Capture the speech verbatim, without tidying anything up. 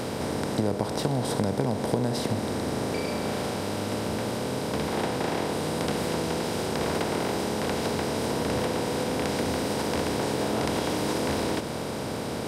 il va partir en ce qu'on appelle en pronation.